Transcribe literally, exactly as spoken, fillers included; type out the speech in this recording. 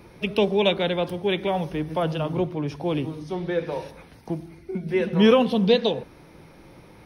TikTok-ul ăla care v-ați făcut reclamă pe pagina grupului școlii. Sunt Beto. Cu Beto. Miron, sunt Beto.